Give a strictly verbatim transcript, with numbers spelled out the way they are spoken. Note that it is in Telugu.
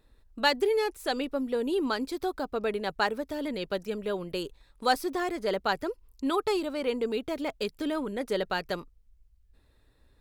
బద్రీనాథ్ సమీపంలోని మంచుతో కప్పబడిన పర్వతాల నేపథ్యంలో ఉండే వసుధార జలపాతం నూట ఇరవై రెండు మీటర్ల ఎత్తులో ఉన్న జలపాతం.